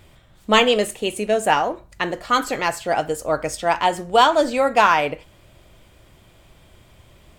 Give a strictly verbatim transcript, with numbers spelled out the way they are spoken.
My name is Casey Vozell. I'm the concertmaster of this orchestra, as well as your guide